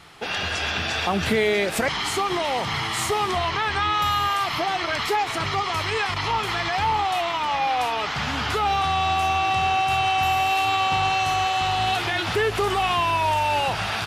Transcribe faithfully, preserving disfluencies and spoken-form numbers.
Aunque Frey solo, solo gana, Frey rechaza todavía, gol de León, gol del título.